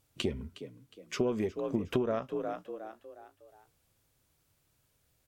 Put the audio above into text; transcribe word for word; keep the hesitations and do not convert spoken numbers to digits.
Człowiek, kultura